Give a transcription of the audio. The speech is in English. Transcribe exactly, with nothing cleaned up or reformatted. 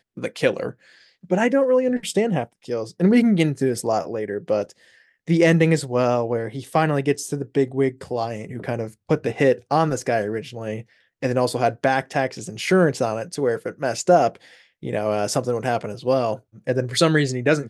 the killer. But I don't really understand half the kills, and we can get into this a lot later, but the ending as well, where he finally gets to the bigwig client who kind of put the hit on this guy originally, and then also had back taxes insurance on it, to where if it messed up, you know, uh, something would happen as well. And then for some reason he doesn't